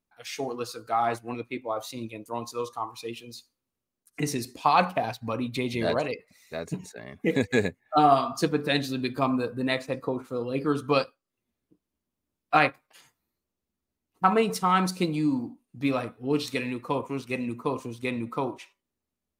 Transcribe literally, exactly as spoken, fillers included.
a short list of guys. One of the people I've seen getting thrown into those conversations is his podcast buddy, J J that's, Redick. That's insane. um, to potentially become the, the next head coach for the Lakers. But, like, how many times can you be like, we'll just get a new coach, we'll just get a new coach, we'll just get a new coach?